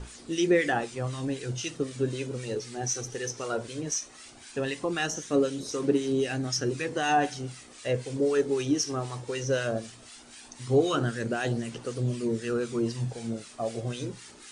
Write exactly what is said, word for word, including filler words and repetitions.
Liberdade é o nome, é o título do livro mesmo, né? Essas três palavrinhas. Então ele começa falando sobre a nossa liberdade, é, como o egoísmo é uma coisa boa, na verdade, né? Que todo mundo vê o egoísmo como algo ruim.